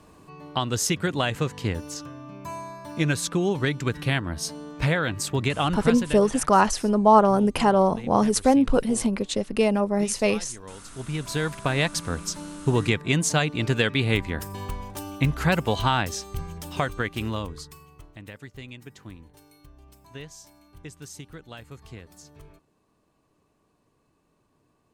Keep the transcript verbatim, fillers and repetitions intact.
On The Secret Life of Kids. In a school rigged with cameras, parents will get unprecedented... Puffin filled his glass from the bottle in the kettle while his friend put his handkerchief again over his face. Five-year-olds will be observed by experts who will give insight into their behavior. Incredible highs, heartbreaking lows, and everything in between. This is The Secret Life of Kids.